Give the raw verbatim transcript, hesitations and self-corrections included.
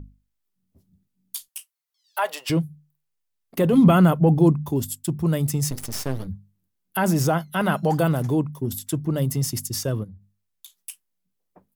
Ajụjụ: kedu mba a na-akpọ Gold Coast tupu nineteen sixty-seven? Azịza: a na-akpọ Ghana Gold Coast tupu nineteen sixty-seven.